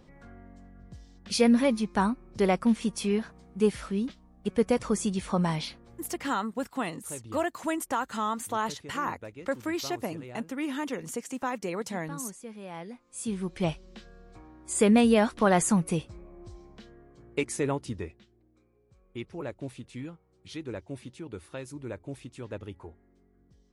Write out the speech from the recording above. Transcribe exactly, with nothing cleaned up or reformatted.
J'aimerais du pain, de la confiture, des fruits, et peut-être aussi du fromage. To come with Quince. Go to quince.com slash pack for free shipping and three sixty-five day returns. Du pain aux céréales, s'il vous plaît. C'est meilleur pour la santé. Excellente idée. Et pour la confiture, j'ai de la confiture de fraises ou de la confiture d'abricot.